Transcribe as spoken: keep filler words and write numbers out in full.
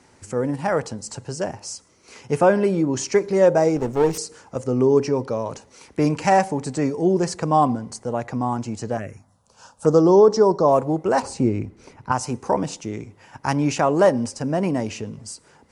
for an inheritance to possess. If only you will strictly obey the voice of the Lord your God, being careful to do all this commandment that I command you today. For the Lord your God will bless you, as he promised you, and you shall lend to many nations,